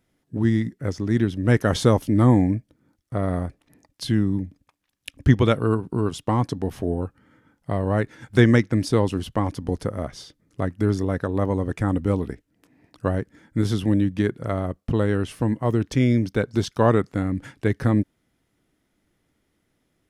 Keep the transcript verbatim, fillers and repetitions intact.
we as leaders make ourselves known uh, to people that we're, we're responsible for, all right, they make themselves responsible to us. Like there's like a level of accountability, right? And this is when you get uh, players from other teams that discarded them. They come